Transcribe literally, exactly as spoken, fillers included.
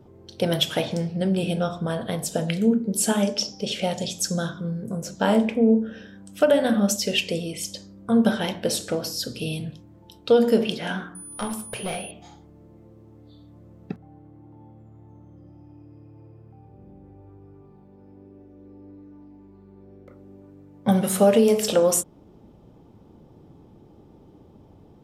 Dementsprechend nimm dir hier nochmal ein, zwei Minuten Zeit, dich fertig zu machen, und sobald du vor deiner Haustür stehst und bereit bist loszugehen, drücke wieder auf Play. Und bevor du jetzt los